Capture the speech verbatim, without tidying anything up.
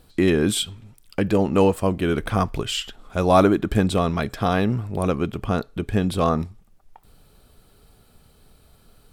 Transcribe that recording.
is I don't know if I'll get it accomplished. A lot of it depends on my time. A lot of it dep- depends on